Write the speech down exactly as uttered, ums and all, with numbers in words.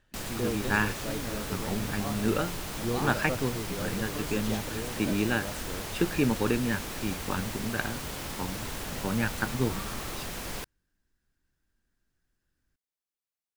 Người ta và có một anh nữa cũng là khách thôi, không phải là tiếp viên nha. Thì ý là trước khi mà có đêm nhạc thì quán cũng đã có có nhạc sẵn rồi.